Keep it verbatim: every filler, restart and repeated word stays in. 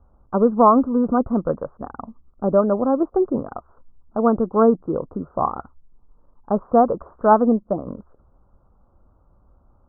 I was wrong to lose my temper just now. I don't know what I was thinking of. I went a great deal too far. I said extravagant things.